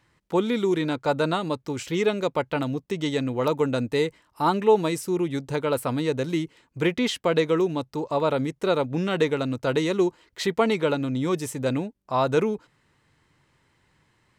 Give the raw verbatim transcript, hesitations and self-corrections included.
ಪೊಲ್ಲಿಲೂರಿನ ಕದನ ಮತ್ತು ಶ್ರೀರಂಗಪಟ್ಟಣ ಮುತ್ತಿಗೆಯನ್ನು ಒಳಗೊಂಡಂತೆ ಆಂಗ್ಲೋ ಮೈಸೂರು ಯುದ್ಧಗಳ ಸಮಯದಲ್ಲಿ ಬ್ರಿಟಿಷ್ ಪಡೆಗಳು ಮತ್ತು ಅವರ ಮಿತ್ರರ ಮುನ್ನಡೆಗಳನ್ನು ತಡೆಯಲು ಕ್ಷಿಪಣಿಗಳನ್ನು ನಿಯೋಜಿಸಿದನು, ಆದರೂ